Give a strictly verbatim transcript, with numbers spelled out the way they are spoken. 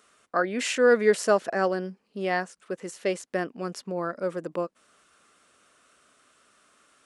"Are you sure of yourself, Ellen?" he asked, with his face bent once more over the book.